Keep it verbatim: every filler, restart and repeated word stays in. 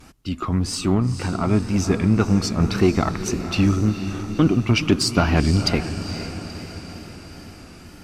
Die Kommission kann alle diese Änderungsanträge akzeptieren und unterstützt daher den Text.